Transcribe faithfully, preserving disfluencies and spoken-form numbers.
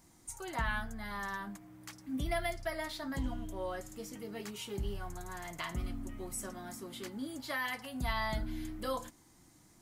ko lang na hindi naman pala siya malungkot kasi diba usually yung mga dami nagpo-post sa mga social media, ganyan. Though,